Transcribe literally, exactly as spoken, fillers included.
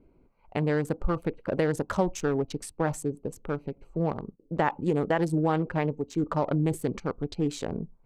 And there is a perfect, there is a culture which expresses this perfect form. That, you know, that is one kind of what you would call a misinterpretation